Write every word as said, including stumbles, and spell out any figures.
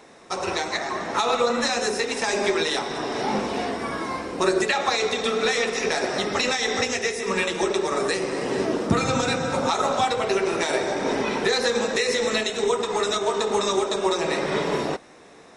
பார்த்திருக்காங்க. அவர் வந்து அதை செவி சாய்க்கவில்லையா, ஒரு திடப்பயிற்சி துருப்புல எடுத்துக்கிட்டாரு. இப்படின்னா எப்படிங்க தேசிய முன்னணி ஓட்டு போடுறது? பிரதமர் அரும்பாடுபட்டுக்கிட்டு இருக்காரு, தேசிய தேசிய முன்னணிக்கு ஓட்டு போடுங்க ஓட்டு போடுங்க ஓட்டு போடுங்கன்னு.